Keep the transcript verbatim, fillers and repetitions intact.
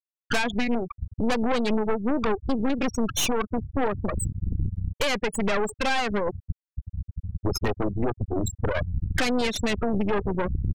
Каждую ночь загоним его в угол и выбросим к черту в космос. Это тебя устраивает? Если это убьет, то устраивает. Конечно, это убьет его.